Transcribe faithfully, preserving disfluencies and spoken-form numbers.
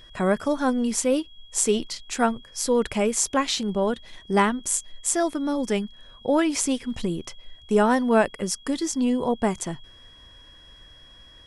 Curricle hung, you see? Seat, trunk, sword case, splashing board, lamps, silver moulding, all you see complete, the ironwork as good as new or better.